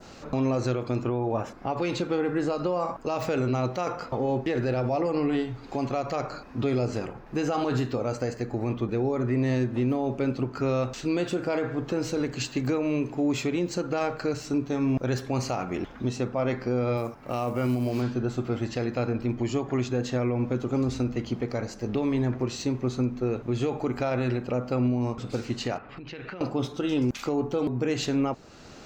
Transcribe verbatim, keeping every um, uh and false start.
unu la zero pentru Wasp. Apoi începe repriza a doua, la fel, în atac, o pierdere a balonului, contraatac, doi la zero. Dezamăgitor, asta este cuvântul de ordine, din nou, pentru că sunt meciuri care putem să le câștigăm cu ușurință dacă suntem responsabili. Mi se pare că avem momente de superficialitate în timpul jocului și de aceea luăm, pentru că nu sunt echipe care să te domine, pur și simplu sunt jocuri care le tratăm superficial. Încercăm, construim, căutăm breșe în